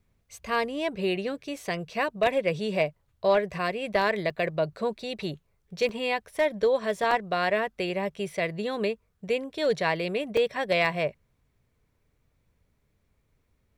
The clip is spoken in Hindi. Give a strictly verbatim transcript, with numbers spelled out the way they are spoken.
स्थानीय भेड़ियों की संख्या बढ़ रही है और धारीदार लकड़बग्घों की भी, जिन्हें अक्सर दो हजार बारह तेरह की सर्दियों में दिन के उजाले में देखा गया है।